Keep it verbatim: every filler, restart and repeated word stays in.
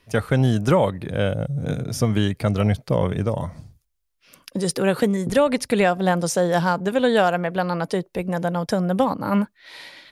genidrag eh, som vi kan dra nytta av idag? Det stora genidraget skulle jag väl ändå säga hade väl att göra med bland annat utbyggnaden av tunnelbanan.